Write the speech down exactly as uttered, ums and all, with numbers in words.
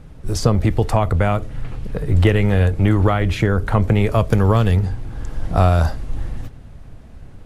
Some people talk about getting a new rideshare company up and running. Uh,